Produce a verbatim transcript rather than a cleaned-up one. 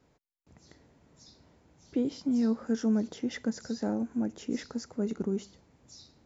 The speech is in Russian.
песня я ухожу мальчишка сказал мальчишка сквозь грусть